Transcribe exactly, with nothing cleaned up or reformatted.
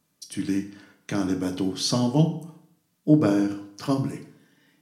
Intitulé « Quand les bateaux s'en vont », Aubert Tremblay.